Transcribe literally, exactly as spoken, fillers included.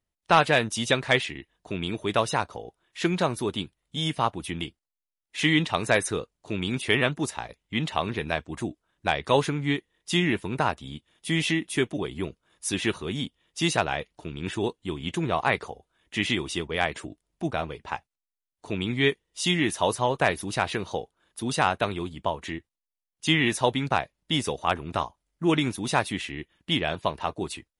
大战即将开始，孔明回到夏口，升帐坐定，一一发布军令。时云长在侧，孔明全然不睬，云长忍耐不住，乃高声曰：“今日逢大敌，军师却不委用，此事何意？”接下来，孔明说有一重要隘口，只是有些为碍处，不敢委派。孔明曰：“昔日曹操待足下甚厚，足下当有以报之。今日操兵败，必走华容道，若令足下去时，必然放他过去。